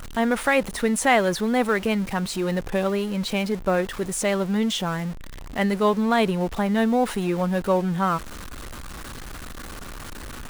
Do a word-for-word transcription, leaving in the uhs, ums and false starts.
I am afraid the twin sailors will never again come to you in the pearly, enchanted boat with a sail of moonshine, and the golden lady will play no more for you on her golden harp.